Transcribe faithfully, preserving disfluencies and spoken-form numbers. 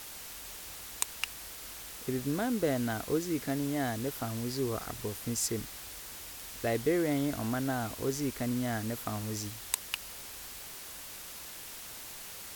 Abibiman baanu a wodii kan nyaa ne fahodzi wɔ aborɔfo nsam. Liberia nye ɔman a odii kan nyaa ne fahodzi.